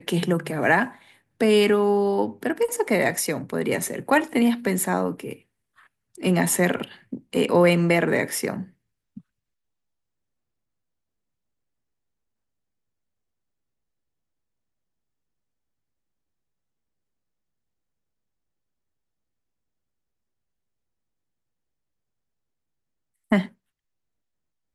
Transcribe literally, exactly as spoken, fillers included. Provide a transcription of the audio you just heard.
qué es lo que habrá, pero, pero pienso que de acción podría ser. ¿Cuál tenías pensado que en hacer eh, o en ver de acción?